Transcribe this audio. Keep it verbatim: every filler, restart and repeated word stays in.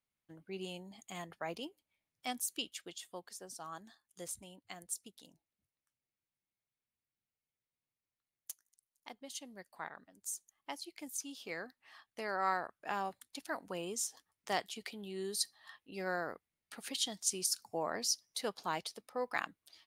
reading and writing, and speech, which focuses on listening and speaking. Admission requirements. As you can see here, there are uh, different ways that you can use your proficiency scores to apply to the program.